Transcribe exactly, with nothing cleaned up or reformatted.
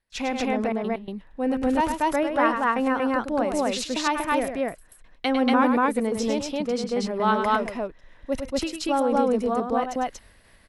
tramping in the rain. When the professed great laughing out like boys, boys for high spirits. And when Margaret is in enchanted vision in her long coat, with cheeks flowing through the blood sweat,